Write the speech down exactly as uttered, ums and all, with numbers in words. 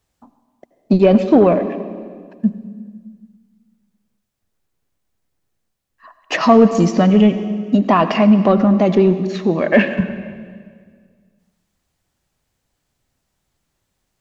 盐醋味儿，超级酸，就是你打开那个包装袋就一股醋味儿。